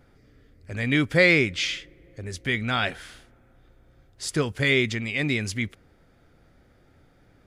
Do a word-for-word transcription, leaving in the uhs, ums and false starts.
And they knew Page and his big knife. Still Page and the Indians be